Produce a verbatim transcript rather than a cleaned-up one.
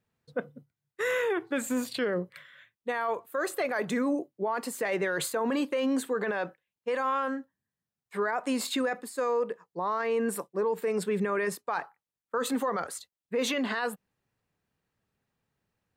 This is true. Now, first thing I do want to say, there are so many things we're going to hit on throughout these two episode lines, little things we've noticed. But first and foremost, Vision has